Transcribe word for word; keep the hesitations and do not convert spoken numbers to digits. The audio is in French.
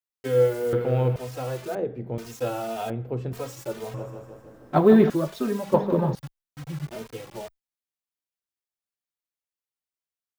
Euh, qu'on qu'on s'arrête là et puis qu'on se dise à, à une prochaine fois si ça doit. Ah oui, oui, il faut absolument qu'on recommence. Ok, bon.